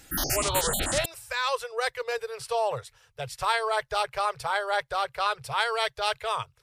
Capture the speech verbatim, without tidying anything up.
One of over ten thousand recommended installers. That's Tire Rack dot com, Tire Rack dot com, Tire Rack dot com.